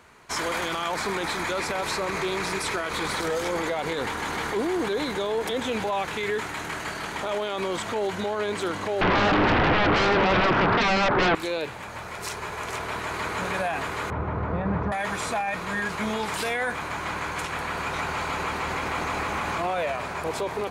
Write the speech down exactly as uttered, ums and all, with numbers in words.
And I also mentioned does have some dings and scratches through it. What do we got here? Ooh, there you go, engine block heater. That way on those cold mornings or cold. Good. Look at that. And the driver's side rear duals there. Oh yeah. Let's open up.